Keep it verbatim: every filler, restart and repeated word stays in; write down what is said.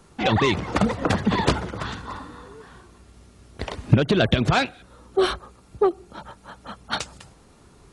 Đầu tiên, nó chính là Trần Phán.